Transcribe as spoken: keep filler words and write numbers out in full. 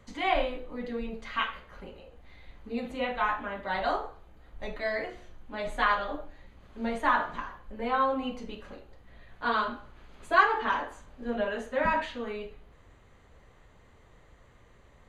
Today we're doing tack cleaning. You can see I've got my bridle, my girth, my saddle, and my saddle pad, and they all need to be cleaned. Um, saddle pads, you'll notice, they're actually